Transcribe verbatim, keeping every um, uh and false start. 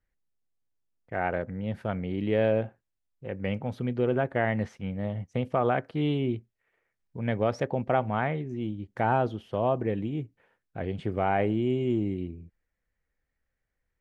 Cara, minha família é bem consumidora da carne, assim, né? Sem falar que o negócio é comprar mais e caso sobre ali, a gente vai